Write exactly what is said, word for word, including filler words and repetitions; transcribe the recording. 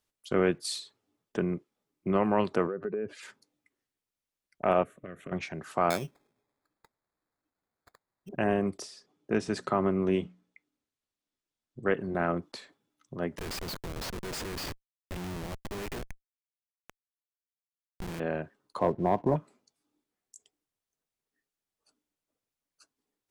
So it's the normal derivative of our function phi, and this is commonly written out like this as well. So this is uh, called nabla,